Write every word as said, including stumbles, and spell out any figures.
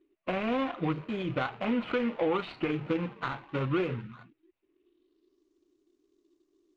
Air was either entering or escaping at the rim.